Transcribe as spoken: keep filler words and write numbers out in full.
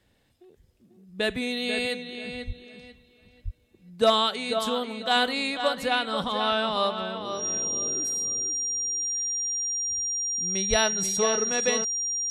ببینید داییتون غریب و تنها، میگن سرمه به